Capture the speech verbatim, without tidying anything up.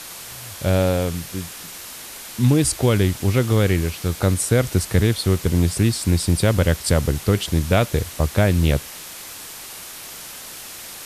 Э, мы с Колей уже говорили, что концерты, скорее всего, перенеслись на сентябрь-октябрь. Точной даты пока нет.